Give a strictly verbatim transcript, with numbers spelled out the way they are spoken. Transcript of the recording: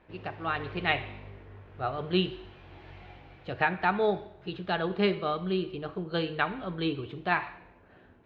cái cặp loa như thế này vào âm ly trở kháng tám ôm. Khi chúng ta đấu thêm vào âm ly thì nó không gây nóng âm ly của chúng ta.